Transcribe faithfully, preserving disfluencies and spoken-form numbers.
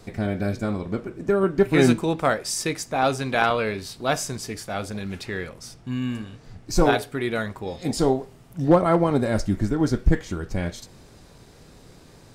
it kind of dies down a little bit. But there are different... Here's the cool part. six thousand dollars, less than six thousand dollars in materials. Mm. So that's pretty darn cool. And so what I wanted to ask you, because there was a picture attached